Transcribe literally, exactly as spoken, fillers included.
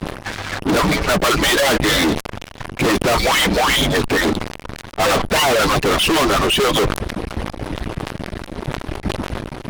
la misma palmera que, que está muy, muy este, adaptada a nuestra zona, ¿no es cierto?